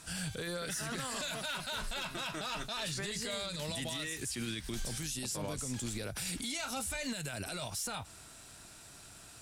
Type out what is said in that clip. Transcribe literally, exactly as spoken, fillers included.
Et euh, ah non. Je déconne, on l'embrasse. Didier, si nous écoute. En plus, il est sympa comme tout ce gars-là. Hier, Rafael Nadal. Alors ça...